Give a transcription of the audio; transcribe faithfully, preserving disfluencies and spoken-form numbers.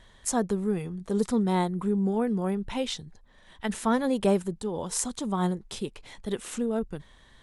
Inside the room, the little man grew more and more impatient, and finally gave the door such a violent kick that it flew open.